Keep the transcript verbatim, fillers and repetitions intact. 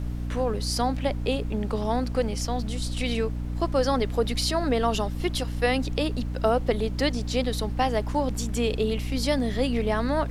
pour le sample et une grande connaissance du studio. Proposant des productions mélangeant future funk et hip-hop, les deux D J ne sont pas à court d'idées et ils fusionnent régulièrement